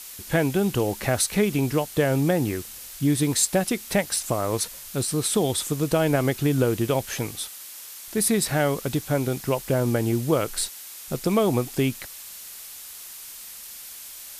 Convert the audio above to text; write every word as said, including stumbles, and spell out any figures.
Dependent or cascading drop-down menu, using static text files as the source for the dynamically loaded options. This is how a dependent drop-down menu works. At the moment, the